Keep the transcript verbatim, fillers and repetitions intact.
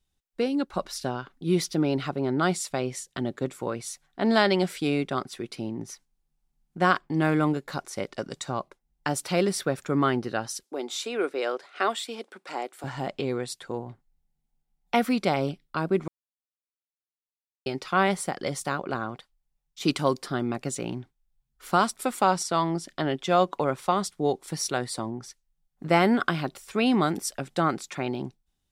Being a pop star used to mean having a nice face and a good voice and learning a few dance routines. That no longer cuts it at the top, as Taylor Swift reminded us when she revealed how she had prepared for her Eras tour. Every day, I would write the entire setlist out loud, she told Time magazine. Fast for fast songs and a jog or a fast walk for slow songs. Then I had three months of dance training,